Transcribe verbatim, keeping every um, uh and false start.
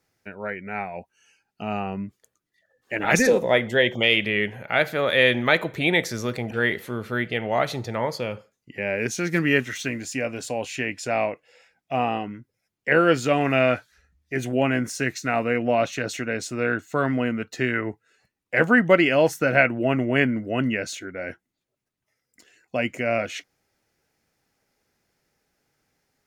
right now. Um, and I, I still like Drake May, dude. I feel, and Michael Penix is looking great for freaking Washington also. Yeah, this is going to be interesting to see how this all shakes out. Um, Arizona is one and six now. They lost yesterday, so they're firmly in the two. Everybody else that had one win won yesterday. Like uh,